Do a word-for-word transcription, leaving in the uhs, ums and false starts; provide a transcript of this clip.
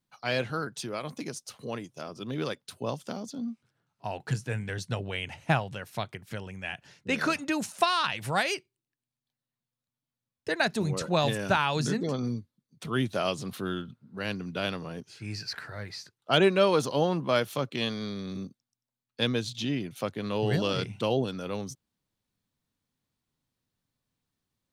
I had heard too. I don't think it's twenty thousand, maybe like twelve thousand. Oh, because then there's no way in hell they're fucking filling that. They yeah. couldn't do five, right? They're not doing twelve thousand. Yeah, they're doing three thousand for Random Dynamite. Jesus Christ. I didn't know it was owned by fucking M S G, fucking old really? uh, Dolan that owns